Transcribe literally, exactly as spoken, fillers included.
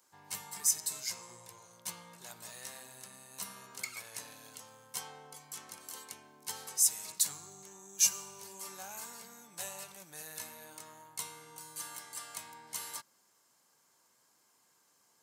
mais c'est toujours la même mer. C'est toujours la même mer.